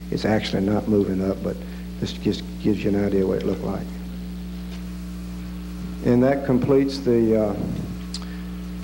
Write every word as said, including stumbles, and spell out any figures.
It's actually not moving up, but this just gives you an idea what it looked like. And that completes the uh,